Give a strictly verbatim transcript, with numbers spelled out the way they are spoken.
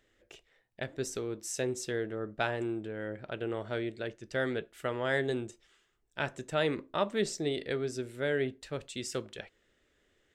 episodes censored or banned, or I don't know how you'd like to term it, from Ireland at the time. Obviously, it was a very touchy subject.